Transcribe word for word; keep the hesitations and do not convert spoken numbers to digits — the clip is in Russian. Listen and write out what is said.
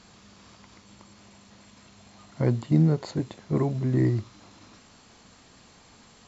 одиннадцать рублей